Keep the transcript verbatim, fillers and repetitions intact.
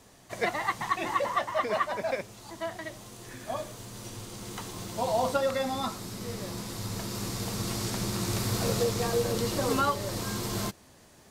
oh. Oh, oh, sa'yo kay mama. Smoke.